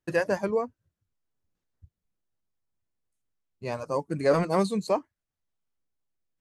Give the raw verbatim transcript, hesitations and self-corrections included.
بتاعتها حلوه. يعني اتوقع انت جايبها من امازون صح؟